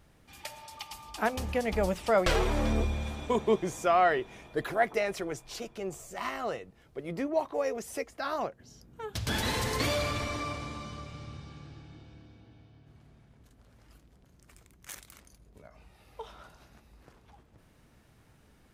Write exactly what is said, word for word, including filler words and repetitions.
I'm gonna go with froyo. Ooh, sorry. The correct answer was chicken salad, but you do walk away with six dollars. Huh.